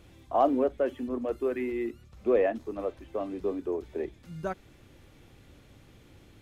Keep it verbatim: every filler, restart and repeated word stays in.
anul ăsta și în următorii doi ani, până la sfârșitul anului două mii douăzeci și trei. Dacă